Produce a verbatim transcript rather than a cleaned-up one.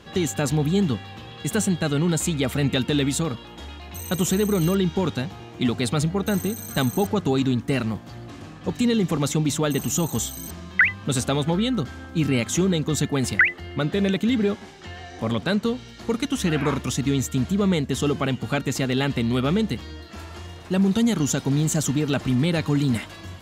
Te estás moviendo. Estás sentado en una silla frente al televisor. A tu cerebro no le importa, y lo que es más importante, tampoco a tu oído interno. Obtiene la información visual de tus ojos. Nos estamos moviendo y reacciona en consecuencia. Mantén el equilibrio. Por lo tanto, ¿por qué tu cerebro retrocedió instintivamente solo para empujarte hacia adelante nuevamente? La montaña rusa comienza a subir la primera colina.